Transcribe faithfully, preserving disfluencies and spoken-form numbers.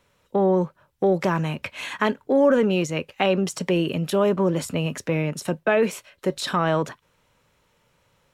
all organic. And all of the music aims to be enjoyable listening experience for both the child